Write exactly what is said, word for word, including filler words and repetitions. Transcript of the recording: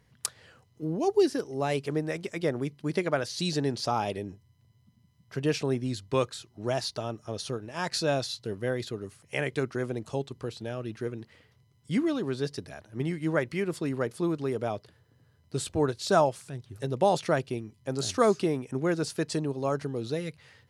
What was it like? I mean, again, we we think about a season inside, and traditionally these books rest on, on a certain axis. They're very sort of anecdote-driven and cult of personality-driven. You really resisted that. I mean, you, you write beautifully, you write fluidly about the sport itself. Thank you. And the ball striking and the Thanks. stroking and where this fits into a larger mosaic.